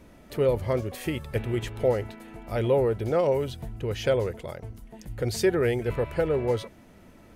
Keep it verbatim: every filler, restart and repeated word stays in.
twelve hundred feet, at which point I lowered the nose to a shallower climb. Considering the propeller was